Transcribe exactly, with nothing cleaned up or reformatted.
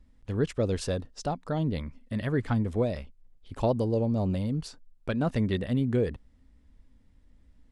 The rich brother said, "Stop grinding, in every kind of way." He called the little mill names, but nothing did any good.